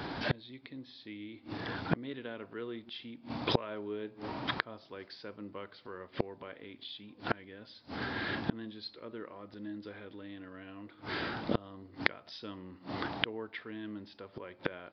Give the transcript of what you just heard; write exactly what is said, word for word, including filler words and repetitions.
As you can see, I made it out of really cheap plywood. It cost like seven bucks for a four by eight sheet, I guess. And then just other odds and ends I had laying around. Um, got some door trim and stuff like that.